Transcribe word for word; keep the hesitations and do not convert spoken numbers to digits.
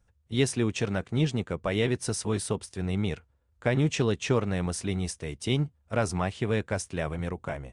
Если у чернокнижника появится свой собственный мир, конючила черная маслянистая тень, размахивая костлявыми руками.